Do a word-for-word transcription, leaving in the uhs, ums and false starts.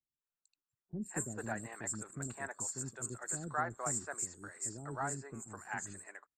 Hence the dynamics of mechanical systems are described by semisprays arising from action integration.